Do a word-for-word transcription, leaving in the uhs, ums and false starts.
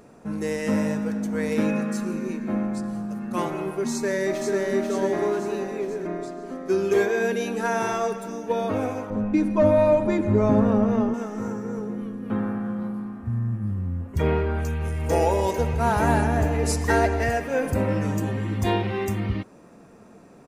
Never trade the tears of conversation over years, the learning how to walk before we run. All the kites I ever flew,